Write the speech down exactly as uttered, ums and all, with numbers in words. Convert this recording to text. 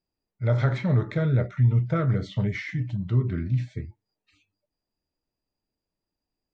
L'attraction locale la plus notable sont les chutes d'eau de Liffey.